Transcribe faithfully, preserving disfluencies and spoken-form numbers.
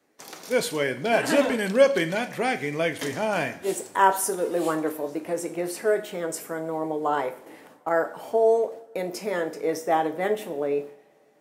This way and that, zipping and ripping, not dragging legs behind. It's absolutely wonderful because it gives her a chance for a normal life. Our whole intent is that eventually